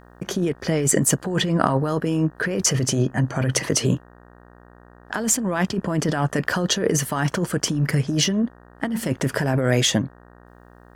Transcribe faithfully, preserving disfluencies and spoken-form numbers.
the key it plays in supporting our well-being, creativity, and productivity. Alison rightly pointed out that culture is vital for team cohesion and effective collaboration.